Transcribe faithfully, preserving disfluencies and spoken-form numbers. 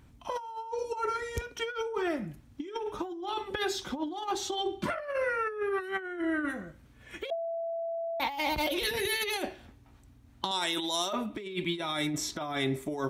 Oh, what are you doing? You Columbus Colossal Brrr! I love Baby Einstein for